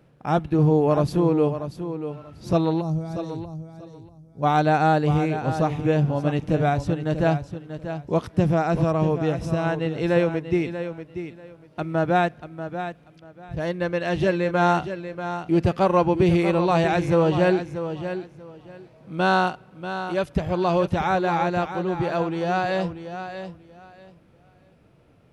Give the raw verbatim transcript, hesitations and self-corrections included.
عبده ورسوله صلى الله عليه وعلى آله وصحبه ومن اتبع سنته واقتفى أثره بإحسان إلى يوم الدين. أما بعد، فإن من أجل ما يتقرب به إلى الله عز وجل ما يفتح الله تعالى على قلوب أوليائه